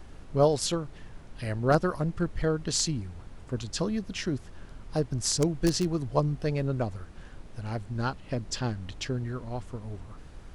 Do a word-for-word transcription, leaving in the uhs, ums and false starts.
Well, sir, I am rather unprepared to see you, for to tell you the truth, I've been so busy with one thing and another that I've not had time to turn your offer over.